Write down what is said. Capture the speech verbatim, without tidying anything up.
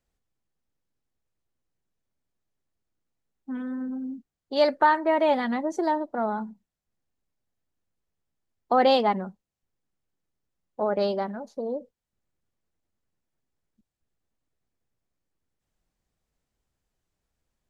Mm, Y el pan de orégano, eso sí lo has probado. Orégano, orégano, sí.